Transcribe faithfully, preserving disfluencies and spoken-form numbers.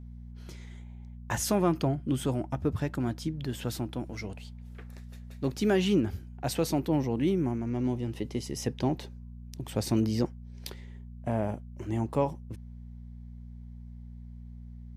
À cent vingt ans, nous serons à peu près comme un type de soixante ans aujourd'hui. Donc t'imagines, à soixante ans aujourd'hui, ma, ma maman vient de fêter ses soixante-dix, donc soixante-dix ans, euh, on est encore